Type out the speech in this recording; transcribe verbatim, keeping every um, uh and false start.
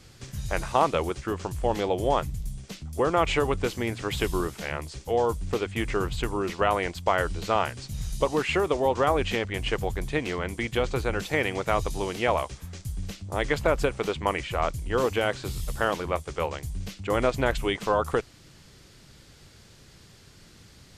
And Honda withdrew from Formula One. We're not sure what this means for Subaru fans, or for the future of Subaru's rally-inspired designs, but we're sure the World Rally Championship will continue and be just as entertaining without the blue and yellow. I guess that's it for this money shot. Eurojax has apparently left the building. Join us next week for our Chris